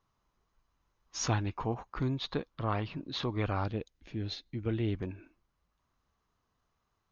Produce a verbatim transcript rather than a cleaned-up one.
Seine Kochkünste reichen so gerade fürs Überleben.